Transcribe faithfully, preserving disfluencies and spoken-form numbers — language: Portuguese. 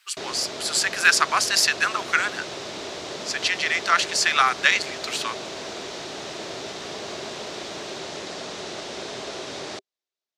Pô, se você quisesse abastecer dentro da Ucrânia, você tinha direito, acho que, sei lá, a dez litros só.